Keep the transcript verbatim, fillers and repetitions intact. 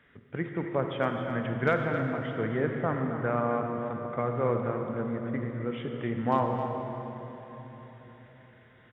pristupačan među građanima, što jesam, da sam pokazao da, da mi je cilj izvršiti malo